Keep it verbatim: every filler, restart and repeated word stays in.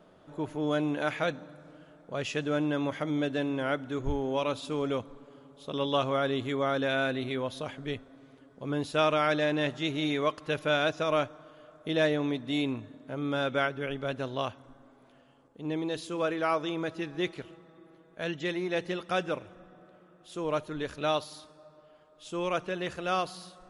كفوا أحد، وأشهد أن محمدًا عبده ورسوله صلى الله عليه وعلى آله وصحبه ومن سار على نهجه واقتفى أثره إلى يوم الدين. أما بعد، عباد الله، إن من السور العظيمة الذكر الجليلة القدر سورة الإخلاص. سورة الإخلاص